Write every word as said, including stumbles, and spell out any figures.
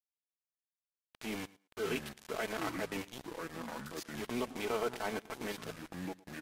Im Bericht für eine Akademie existieren noch mehrere kleine Fragmente.